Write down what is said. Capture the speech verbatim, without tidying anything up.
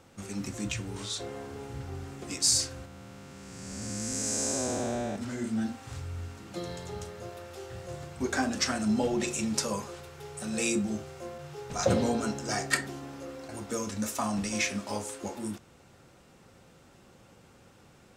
of individuals. It's movement. We're kind of trying to mold it into a label, but at the moment, like, we're building the foundation of what we